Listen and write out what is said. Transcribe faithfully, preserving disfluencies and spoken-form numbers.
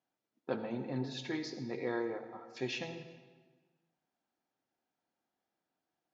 The main industries in the area are fishing,